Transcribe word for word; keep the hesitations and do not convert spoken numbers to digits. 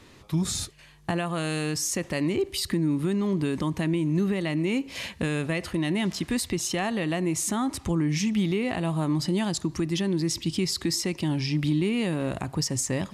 tous ? Alors, euh, cette année, puisque nous venons de, d'entamer une nouvelle année, euh, va être une année un petit peu spéciale, l'année sainte pour le jubilé. Alors, euh, Monseigneur, est-ce que vous pouvez déjà nous expliquer ce que c'est qu'un jubilé, euh, à quoi ça sert ?